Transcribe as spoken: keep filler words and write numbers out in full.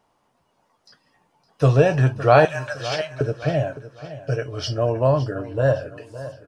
The lead had dried into the shape of the pen, but it was no longer lead.